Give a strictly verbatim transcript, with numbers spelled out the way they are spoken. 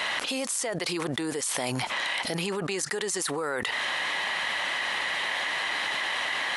He had said that he would do this thing, and he would be as good as his word.